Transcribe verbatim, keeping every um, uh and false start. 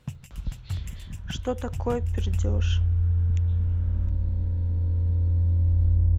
что такое пердеж?